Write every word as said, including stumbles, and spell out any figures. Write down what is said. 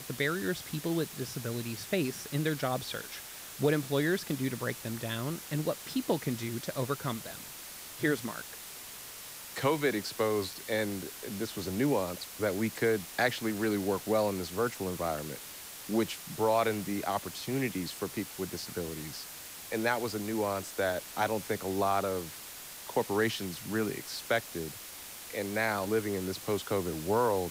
the barriers people with disabilities face in their job search, what employers can do to break them down, and what people can do to overcome them. Here's Mark. COVID exposed, and this was a nuance, that we could actually really work well in this virtual environment, which broadened the opportunities for people with disabilities. And that was a nuance that I don't think a lot of corporations really expected. And now, living in this post-COVID world,